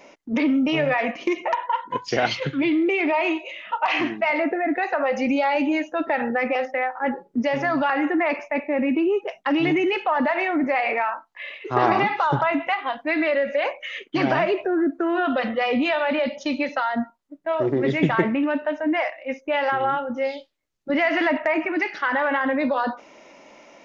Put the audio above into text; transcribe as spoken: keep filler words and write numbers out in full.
भिंडी हाँ, उगाई थी। अच्छा। भिंडी उगाई और हम्म। पहले तो मेरे को समझ ही नहीं आया कि इसको करना कैसे है, और जैसे हम्म। उगा ली तो मैं एक्सपेक्ट कर रही थी कि अगले हम्म। दिन ही पौधा भी उग जाएगा। तो मेरे हाँ। पापा इतने हंसे मेरे पे कि हाँ। भाई तू तू बन जाएगी हमारी अच्छी किसान। तो मुझे गार्डनिंग बहुत पसंद है। इसके हम्म। अलावा मुझे मुझे ऐसा लगता है कि मुझे खाना बनाना भी बहुत